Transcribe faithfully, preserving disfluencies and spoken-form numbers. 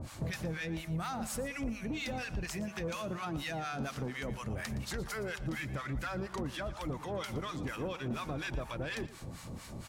que T V I más en Hungría el presidente Orbán ya la prohibió por ley. Si usted es turista británico, ya colocó el bronceador en la maleta para ir.